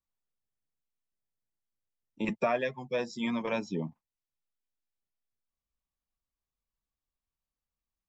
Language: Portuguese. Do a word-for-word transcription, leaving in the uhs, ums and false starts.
Itália com pezinho no Brasil.